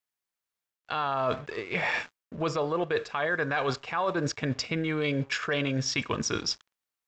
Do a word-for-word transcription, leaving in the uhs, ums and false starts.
uh, was a little bit tired, and that was Kaladin's continuing training sequences.